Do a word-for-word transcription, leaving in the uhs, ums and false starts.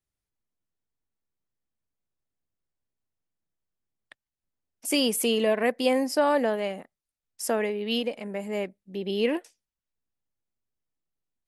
Sí, sí, lo repienso, lo de sobrevivir en vez de vivir.